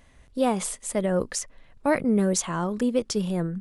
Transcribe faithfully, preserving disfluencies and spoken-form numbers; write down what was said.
"Yes," said Oakes. "Martin knows how. Leave it to him."